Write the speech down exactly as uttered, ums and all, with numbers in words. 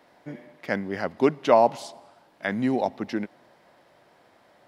can we have good jobs and new opportunities.